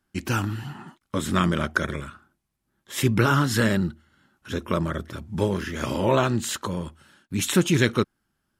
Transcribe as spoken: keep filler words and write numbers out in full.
I tam, oznámila Karla. Jsi blázen, řekla Marta. Bože, Holandsko. Víš, co ti řekl?